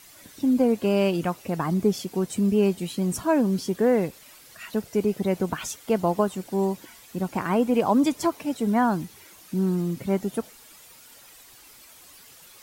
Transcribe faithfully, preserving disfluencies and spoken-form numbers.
힘들게 이렇게 만드시고 준비해 주신 설 음식을 가족들이 그래도 맛있게 먹어주고 이렇게 아이들이 엄지척 해주면 음 그래도 좀